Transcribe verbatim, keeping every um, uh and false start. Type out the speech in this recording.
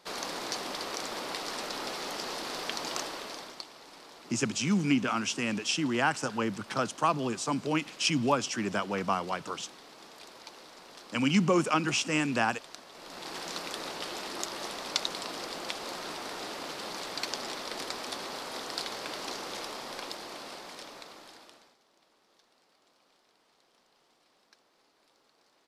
He said, but you need to understand that she reacts that way because probably at some point she was treated that way by a white person. And when you both understand that,